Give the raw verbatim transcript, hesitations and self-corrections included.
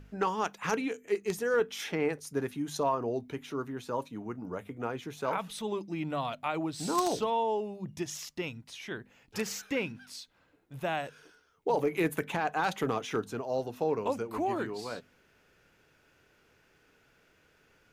not? How do you, is there a chance that if you saw an old picture of yourself, you wouldn't recognize yourself? Absolutely not. I was no. so distinct, sure, distinct that... Well, it's the cat astronaut shirts in all the photos of that would course. give you away.